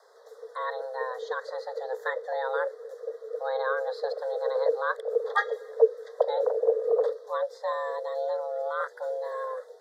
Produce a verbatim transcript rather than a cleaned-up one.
Adding the shock sensor through the factory alarm. Going to arm the system, you're going to hit lock. Okay. Once uh, that little lock on the